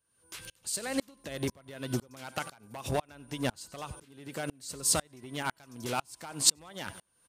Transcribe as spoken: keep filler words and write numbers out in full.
Selain itu, Teddy Pardiana juga mengatakan bahwa nantinya setelah penyelidikan selesai dirinya akan menjelaskan semuanya